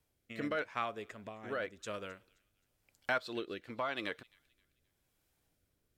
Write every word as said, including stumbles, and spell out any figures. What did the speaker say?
and Combi- how they combine right. with each other. Absolutely. Combining a